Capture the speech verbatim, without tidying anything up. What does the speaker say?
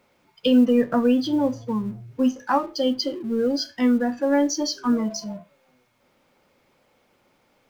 in their original form, with outdated rules and references omitted.